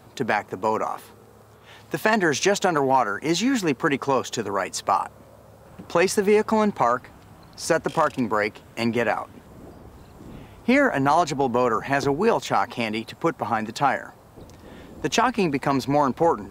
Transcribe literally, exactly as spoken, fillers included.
to back the boat off. The fenders just underwater is usually pretty close to the right spot. Place the vehicle in park, set the parking brake, and get out. Here, a knowledgeable boater has a wheel chock handy to put behind the tire. The chocking becomes more important